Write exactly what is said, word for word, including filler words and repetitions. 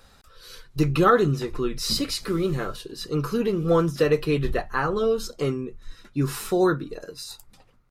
The gardens include six greenhouses, including ones dedicated to aloes and euphorbias.